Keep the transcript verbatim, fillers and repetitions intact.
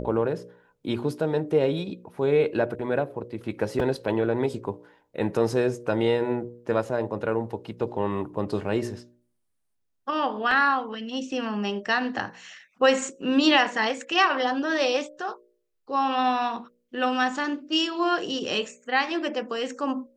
colores, y justamente ahí fue la primera fortificación española en México. Entonces también te vas a encontrar un poquito con, con tus raíces. Oh, wow, buenísimo, me encanta. Pues mira, ¿sabes qué? Hablando de esto, como lo más antiguo y extraño que te puedes com-